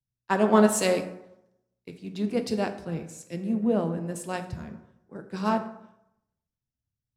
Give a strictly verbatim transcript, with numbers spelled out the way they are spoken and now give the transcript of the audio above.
I don't want to say, if you do get to that place, and you will in this lifetime, where God